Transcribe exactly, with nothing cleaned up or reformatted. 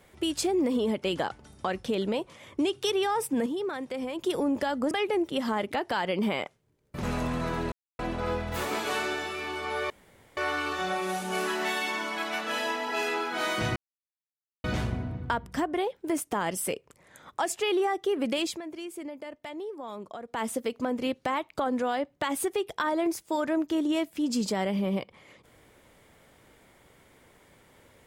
पीछे नहीं हटेगा। और खेल में निक किरियोस नहीं मानते हैं कि उनका विंबलडन की हार का कारण है। अब खबरें विस्तार से। ऑस्ट्रेलिया की विदेश मंत्री सेनेटर पेनी वोंग और पैसिफिक मंत्री PAT Conroy Pacific islands forum के लिए फिजी जा रहे हैं।